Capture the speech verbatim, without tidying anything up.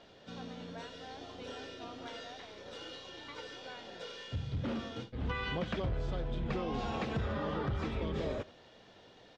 Much love to Site G Bills.